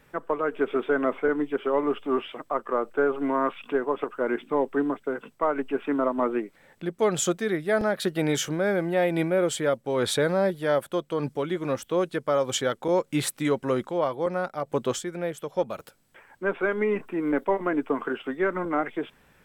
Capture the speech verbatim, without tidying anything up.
Πολλά και σε σένα, Θέμη, και σε όλους τους ακροατές μας, και εγώ σε ευχαριστώ που είμαστε πάλι και σήμερα μαζί. Λοιπόν, Σωτήρη, για να ξεκινήσουμε με μια ενημέρωση από εσένα για αυτό τον πολύ γνωστό και παραδοσιακό ιστιοπλοϊκό αγώνα από το Σίδνεϊ στο Χόμπαρτ. Ναι, Θέμη, την επόμενη των Χριστουγέννων άρχισε